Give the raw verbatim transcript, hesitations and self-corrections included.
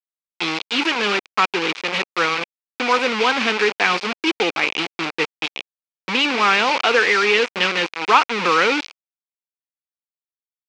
even though its population had grown to more than one hundred thousand people by eighteen fifteen. Meanwhile, other areas known as rotten boroughs